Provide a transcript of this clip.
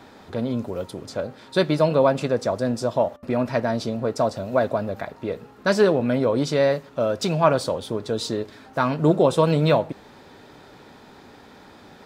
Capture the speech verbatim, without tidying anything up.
跟硬骨的组成，所以鼻中隔弯曲的矫正之后，不用太担心会造成外观的改变。但是我们有一些呃进化的手术，就是当如果说您有